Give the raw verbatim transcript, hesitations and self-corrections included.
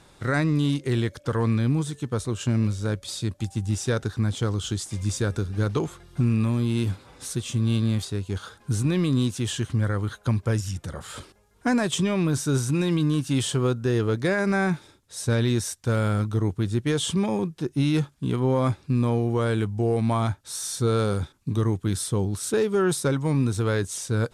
ранней электронной музыки, послушаем записи пятидесятых, начала шестидесятых годов, ну и сочинения всяких знаменитейших мировых композиторов. А начнем мы со знаменитейшего Дэйва Гана, солиста группы Depeche Mode, и его нового альбома с группой Soul Savers. Альбом называется